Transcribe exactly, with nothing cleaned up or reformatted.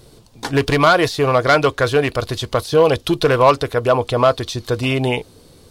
le primarie siano una grande occasione di partecipazione tutte le volte che abbiamo chiamato i cittadini